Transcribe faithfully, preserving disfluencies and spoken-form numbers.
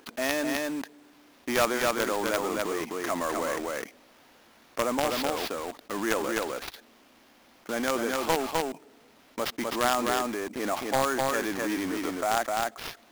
and, and the others that will inevitably come our way. way. But I'm also, but I'm also a realist. realist. But I know that I know hope, hope must be must grounded, grounded in a hard-headed reading of the facts, facts